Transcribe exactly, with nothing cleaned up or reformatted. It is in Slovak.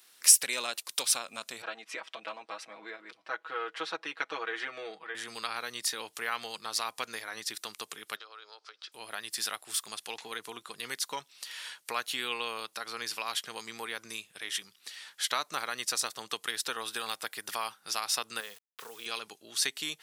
strieľať, kto sa na tej hranici a v tom danom pásme objavil. Tak čo sa týka toho režimu, režimu na hranici, alebo priamo na západnej hranici, v tomto prípade hovorím opäť o hranici s Rakúskom a Spolkovou republikou Nemecko, platil tzv. Zvláštny alebo mimoriadny režim. Štátna hranica sa v tomto priestore rozdiela na také dva zásadné pruhy alebo úseky.